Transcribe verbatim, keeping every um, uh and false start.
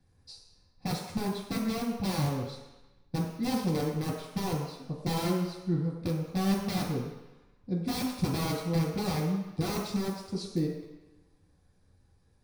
has transferred young powers and easily makes friends of those who have been kind-hearted and gives to those who are dumb their chance to speak.